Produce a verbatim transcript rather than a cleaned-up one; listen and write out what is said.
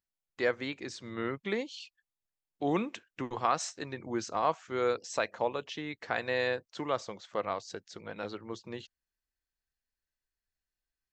der Weg ist möglich und du hast in den U S A für Psychology keine Zulassungsvoraussetzungen. Also du musst nicht